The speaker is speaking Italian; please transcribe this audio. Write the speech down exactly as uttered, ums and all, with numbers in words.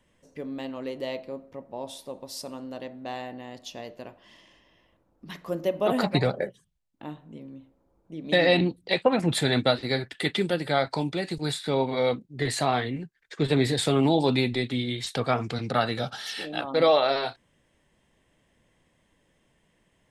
più o meno le idee che ho proposto possano andare bene, eccetera. Ma Ho capito. contemporaneamente... E, Ah, dimmi, dimmi, dimmi. e- e come funziona in pratica? Che tu in pratica completi questo eh, design? Scusami se sono nuovo di, di, di sto campo in pratica, Sì, Eh, no, no. però eh,